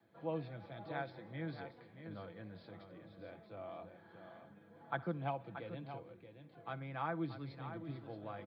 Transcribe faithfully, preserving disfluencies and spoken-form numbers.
explosion of fantastic music in the in the sixties that uh, I couldn't help but get into it. I mean, I was listening to people like